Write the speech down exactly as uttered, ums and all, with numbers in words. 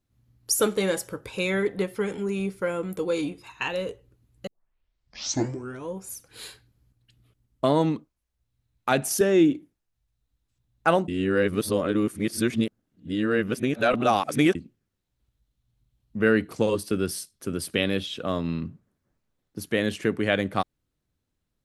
something that's prepared differently from the way you've had it somewhere else? Um, I'd say I don't. Very close to this to the Spanish um the Spanish trip we had in college.